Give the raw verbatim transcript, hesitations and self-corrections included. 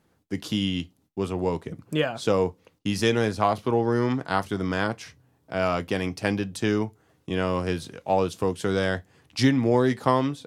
the key was awoken. Yeah. So he's in his hospital room after the match, uh, getting tended to. You know, his all his folks are there. Jin Mori comes